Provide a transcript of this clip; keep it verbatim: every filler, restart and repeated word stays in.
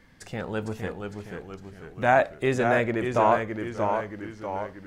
Can't live with it. Live with it. Live with it. That is a negative thought.